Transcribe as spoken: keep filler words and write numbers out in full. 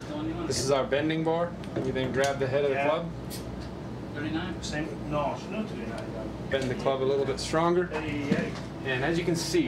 This is our bending bar. You then grab the head of yeah. the club. thirty-nine? Same, no, it's not thirty-nine. Bend the club a little bit stronger. thirty-eight. And as you can see,